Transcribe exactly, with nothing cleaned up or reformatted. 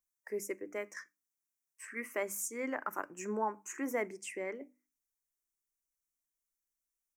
que c'est peut-être plus facile, enfin du moins plus habituel